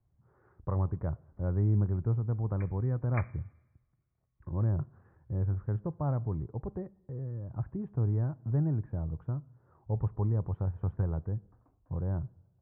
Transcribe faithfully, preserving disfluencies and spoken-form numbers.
Πραγματικά. Δηλαδή με γλιτώσατε από ταλαιπωρία τεράστια. Ωραία. Ε, σας ευχαριστώ πάρα πολύ. Οπότε ε, αυτή η ιστορία δεν έληξε άδοξα, όπως πολλοί από εσάς ίσως θέλατε. Ωραία.